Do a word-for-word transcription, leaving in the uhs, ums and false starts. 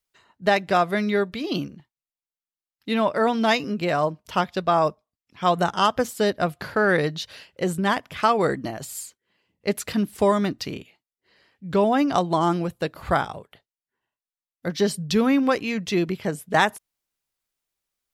that govern your being. You know, Earl Nightingale talked about how the opposite of courage is not cowardice, it's conformity, going along with the crowd, or just doing what you do because that's